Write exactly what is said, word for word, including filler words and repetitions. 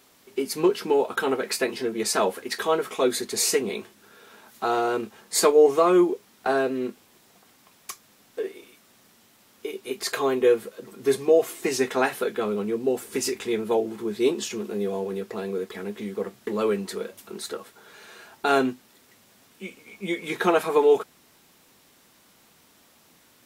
it's much more a kind of extension of yourself. It's kind of closer to singing. Um, so although um, it, it's kind of, there's more physical effort going on, you're more physically involved with the instrument than you are when you're playing with a piano, because you've got to blow into it and stuff. Um, you, you, you kind of have a more